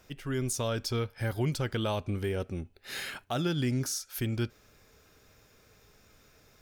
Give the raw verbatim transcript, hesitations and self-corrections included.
Patreon-Seite heruntergeladen werden. Alle Links findet